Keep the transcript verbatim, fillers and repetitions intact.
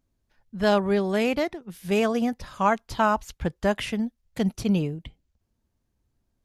The related Valiant hardtops production continued.